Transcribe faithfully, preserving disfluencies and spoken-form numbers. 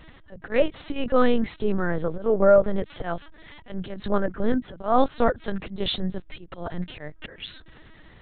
A great seagoing steamer is a little world in itself, and gives one a glimpse of all sorts and conditions of people and characters.